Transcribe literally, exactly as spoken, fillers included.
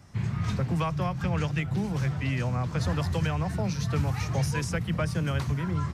Tout à coup, vingt ans après, on le redécouvre et puis on a l'impression de retomber en enfance, justement. Je pense que c'est ça qui passionne le rétro gaming.